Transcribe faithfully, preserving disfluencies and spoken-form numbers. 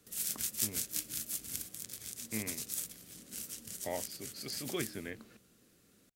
うん。うん。あ、す、す、すごいですよね。